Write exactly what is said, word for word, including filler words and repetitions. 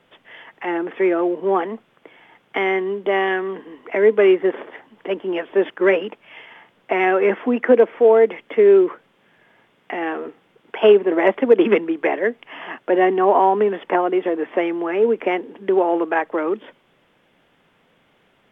um, three oh one, and um, everybody's just thinking it's just great. Uh, if we could afford to um, pave the rest, it would even be better. But I know all municipalities are the same way. We can't do all the back roads.